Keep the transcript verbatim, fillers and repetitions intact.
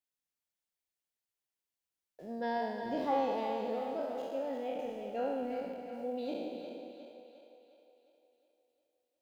ما دي حقيقة يعني هو المشكلة هناك إن الجو هناك مميت.